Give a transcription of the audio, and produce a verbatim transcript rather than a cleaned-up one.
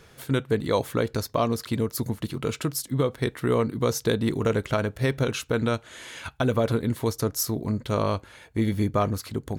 findet, wenn ihr auch vielleicht das Bahnhofskino zukünftig unterstützt über Patreon, über Steady oder der kleine PayPal-Spender. Alle weiteren Infos dazu unter w w w punkt bahnhofskino punkt